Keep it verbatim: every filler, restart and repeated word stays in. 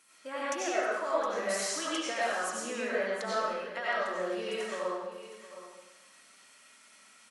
The idea of calling them sweet girls, new and jolly, elderly, youthful.